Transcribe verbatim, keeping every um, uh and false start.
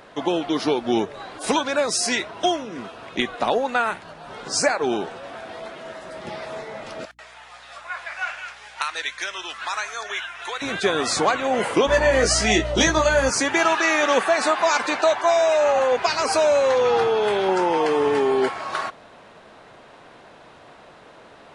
O gol do jogo. Fluminense um, Itaúna zero. Americano do Maranhão e Corinthians. Olha o Fluminense. Lindo lance. Birubiru fez o corte, tocou, balançou.